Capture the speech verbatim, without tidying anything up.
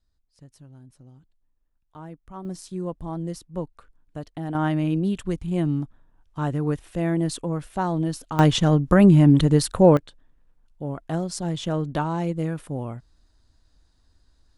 said Sir Launcelot, I promise you upon this book that an I may meet with him, either with fairness or foulness, I shall bring him to this court, or else I shall die therefore.